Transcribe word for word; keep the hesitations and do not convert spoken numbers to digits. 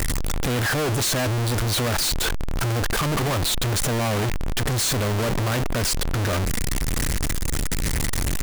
They had heard the sad news of his arrest, and had come at once to Mister Lowry to consider what might best be done.